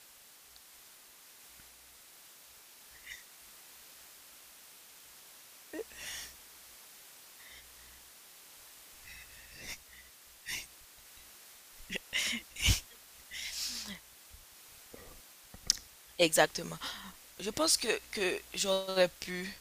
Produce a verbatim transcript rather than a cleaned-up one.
Exactement. Je pense que, que j'aurais pu.